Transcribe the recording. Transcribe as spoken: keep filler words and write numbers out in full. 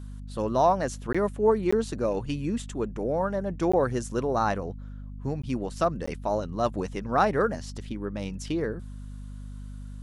So long as three or four years ago he used to adorn and adore his little idol, whom he will someday fall in love with in right earnest if he remains here.